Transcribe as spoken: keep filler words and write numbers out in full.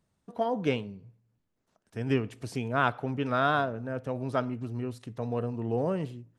com alguém, entendeu? Tipo assim, ah, combinar, né? Eu tenho alguns amigos meus que estão morando longe,